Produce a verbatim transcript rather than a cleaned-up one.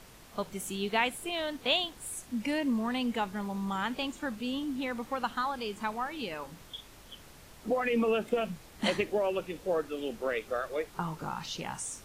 Hope to see you guys soon. Thanks. Good morning, Governor Lamont. Thanks for being here before the holidays. How are you? Good morning, Melissa. I think we're all looking forward to a little break, aren't we? Oh, gosh, yes.